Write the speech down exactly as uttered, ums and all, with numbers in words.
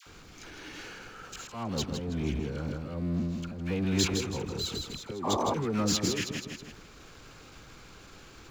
Farmers mainly, uh, um, mainly smallholders. So what's the pronunciation?